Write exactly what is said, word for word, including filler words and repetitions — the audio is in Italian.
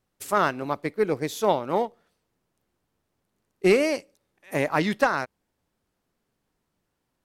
fanno, ma per quello che sono, e eh, aiutare